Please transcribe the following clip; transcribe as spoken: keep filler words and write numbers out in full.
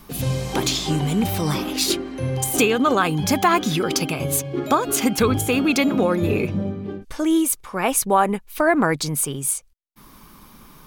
but human flesh. Stay on the line to bag your tickets. But don't say we didn't warn you. Please press one for emergencies.